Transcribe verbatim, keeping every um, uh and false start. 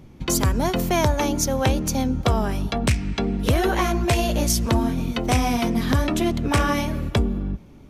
Summer feelings are waiting, boy. You and me is more than a hundred miles.